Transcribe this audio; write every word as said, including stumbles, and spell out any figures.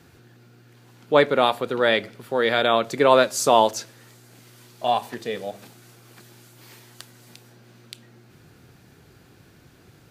wipe it off with a rag before you head out to get all that salt off your table.